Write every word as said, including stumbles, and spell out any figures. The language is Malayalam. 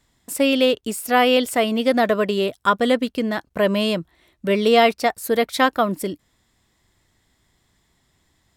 ഗാസയിലെ ഇസ്രായേൽ സൈനിക നടപടിയെ അപലപിക്കുന്ന പ്രമേയം വെള്ളിയാഴ്ച സുരക്ഷാ കൗൺസിൽ